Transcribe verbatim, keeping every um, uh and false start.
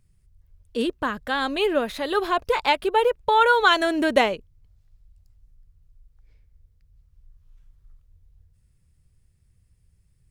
এই পাকা আমের রসালো ভাবটা একেবারে পরম আনন্দ দেয়।